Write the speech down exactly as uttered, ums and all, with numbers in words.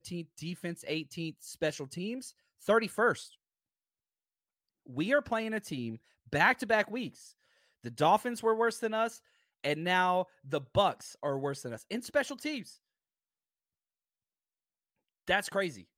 defense eighteenth, special teams thirty-first. We are playing a team back-to-back weeks. The Dolphins were worse than us, and now the Bucs are worse than us in special teams. That's crazy.